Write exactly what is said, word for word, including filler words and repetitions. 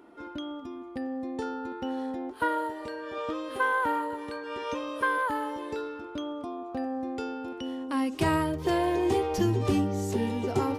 I gather little pieces of